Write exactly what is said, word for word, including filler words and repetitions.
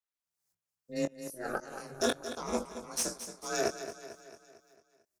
Y realmente no, como ese tipo de